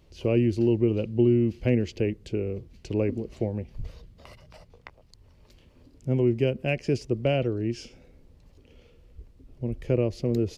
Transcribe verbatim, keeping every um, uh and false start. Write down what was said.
So I use a little bit of that blue painter's tape to, to label it for me. Now that we've got access to the batteries, I want to cut off some of this